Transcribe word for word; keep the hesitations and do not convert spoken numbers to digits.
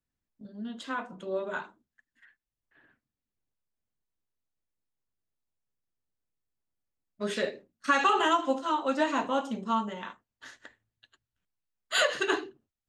嗯，那差不多吧。不是，海豹难道不胖？我觉得海豹挺胖的呀。